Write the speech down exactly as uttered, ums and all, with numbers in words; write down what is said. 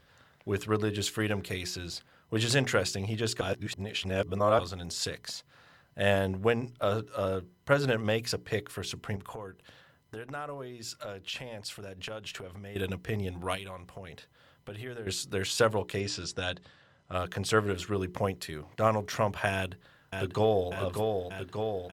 with religious freedom cases, which is interesting. He just got in two thousand six. And when a, a president makes a pick for Supreme Court, there's not always a chance for that judge to have made an opinion right on point. But here there's there's several cases that uh, conservatives really point to. Donald Trump had the goal, the goal, the goal.